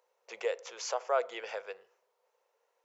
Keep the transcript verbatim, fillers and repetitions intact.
to get to SAFRA Game Heaven.